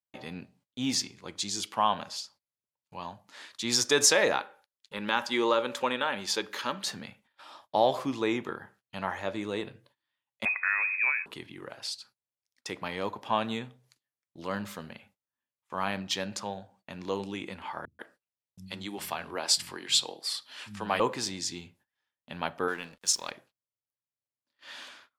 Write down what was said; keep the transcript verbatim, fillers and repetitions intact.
and easy, like Jesus promised. Well, Jesus did say that. In Matthew eleven twenty-nine, he said, "Come to me, all who labor and are heavy laden, and I will give you rest. Take my yoke upon you, learn from me, for I am gentle and lowly in heart, and you will find rest for your souls. For my yoke is easy, and my burden is light."